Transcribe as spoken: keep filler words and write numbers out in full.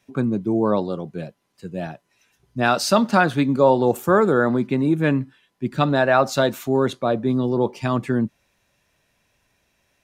open the door a little bit to that. Now, sometimes we can go a little further and we can even become that outside force by being a little counter